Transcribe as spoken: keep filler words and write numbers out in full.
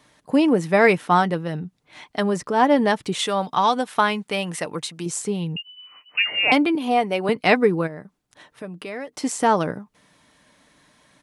Queen was very fond of him and was glad enough to show him all the fine things that were to be seen. Hand in hand they went everywhere, from garret to cellar.